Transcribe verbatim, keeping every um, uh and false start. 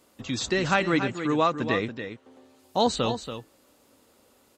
to stay hydrated throughout the day. Also,